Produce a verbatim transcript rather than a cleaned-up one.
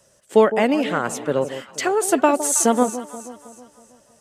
for any hospital. Tell us about some of